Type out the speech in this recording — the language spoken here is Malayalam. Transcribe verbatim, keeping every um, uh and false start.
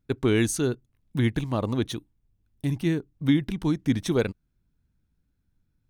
പേഴ്സ് വീട്ടിൽ മറന്നുവെച്ചു. എനിക്ക് വീട്ടിൽ പോയി തിരിച്ചുവരണം.